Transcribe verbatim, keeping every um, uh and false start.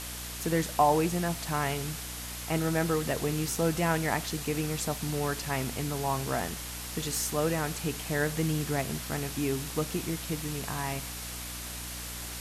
So there's always enough time. And remember that when you slow down, you're actually giving yourself more time in the long run. So just slow down, take care of the need right in front of you, look at your kids in the eye,